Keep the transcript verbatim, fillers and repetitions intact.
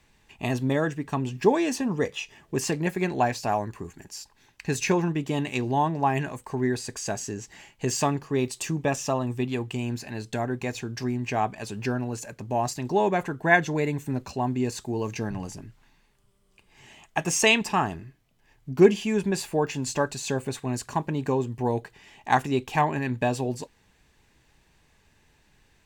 and his marriage becomes joyous and rich with significant lifestyle improvements. His children begin a long line of career successes. His son creates two best-selling video games, and his daughter gets her dream job as a journalist at the Boston Globe after graduating from the Columbia School of Journalism. At the same time, Goodhue's misfortunes start to surface when his company goes broke after the accountant embezzles